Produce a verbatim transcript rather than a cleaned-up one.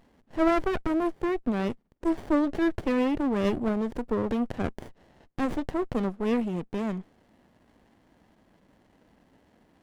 However, on the third night, the soldier carried away one of the golden cups as a token of where he had been.